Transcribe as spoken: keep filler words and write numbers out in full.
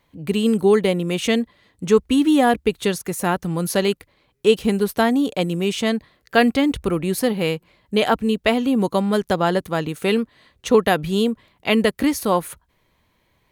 green gold animation, جو پی we are pictures کے ساتھ منسلک ایک ہندوستانی اینی میشن کنٹینٹ پروڈیوسر ہے، نے اپنی پہلی مکمل طوالت والی فلم چھوٹا Bhim and the Chris of